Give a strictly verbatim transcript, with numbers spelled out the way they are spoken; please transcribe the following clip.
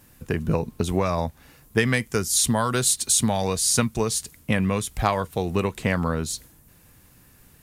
that they've built as well. They make the smartest, smallest, simplest, and most powerful little cameras